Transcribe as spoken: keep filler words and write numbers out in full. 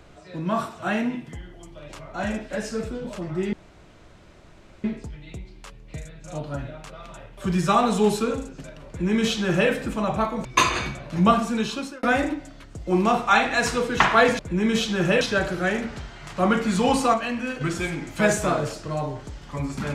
Und mach ein, ein Esslöffel von dem dort rein. Für die Sahnesoße nehme ich eine Hälfte von der Packung, mach das in eine Schüssel rein und mach ein Esslöffel Speise, nehme ich eine Hälfte Stärke rein, damit die Soße am Ende ein bisschen fester ist. Bravo. Konsistent.